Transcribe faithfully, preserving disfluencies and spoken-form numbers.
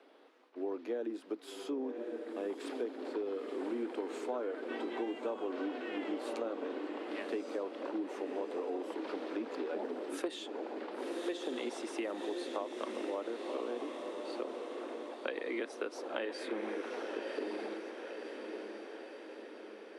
War galleys, but soon I expect uh, Ryutor Fire to go double with the slam and yes. take out Cool from water also completely. I completely. Fish, fish and A C C on both stopped on the water already, so I, I guess that's, I assume that they